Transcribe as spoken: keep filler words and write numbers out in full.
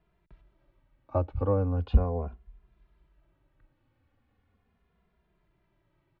Открой начало.